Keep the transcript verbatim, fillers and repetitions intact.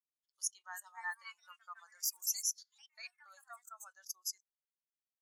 उसके बाद हमारा आता है income from other sources, right. तो इनकम फ्रॉम अदर सोर्सेज